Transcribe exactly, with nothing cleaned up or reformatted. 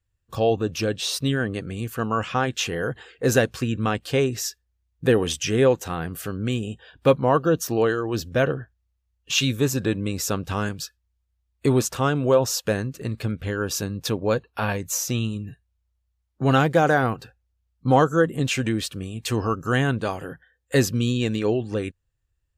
Call the judge sneering at me from her high chair as I plead my case. There was jail time for me, but Margaret's lawyer was better. She visited me sometimes. It was time well spent in comparison to what I'd seen. When I got out, Margaret introduced me to her granddaughter as me and the old lady.